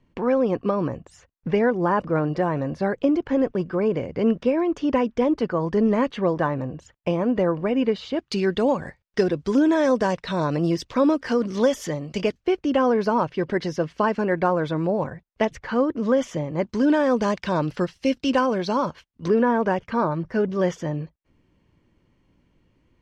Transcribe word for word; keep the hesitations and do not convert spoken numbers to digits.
brilliant moments. Their lab-grown diamonds are independently graded and guaranteed identical to natural diamonds, and they're ready to ship to your door. Go to Blue Nile dot com and use promo code LISTEN to get fifty dollars off your purchase of five hundred dollars or more. That's code LISTEN at Blue Nile dot com for fifty dollars off. Blue Nile dot com, code LISTEN.